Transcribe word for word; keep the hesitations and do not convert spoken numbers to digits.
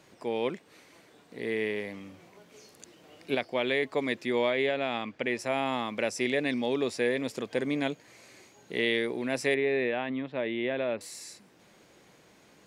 alcohol, eh, la cual le cometió ahí a la empresa Brasilia en el módulo C de nuestro terminal eh, una serie de daños ahí a las